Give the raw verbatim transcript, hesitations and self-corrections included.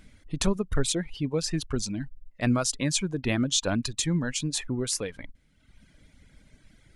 He told the purser he was his prisoner and must answer the damage done to two merchants who were slaving.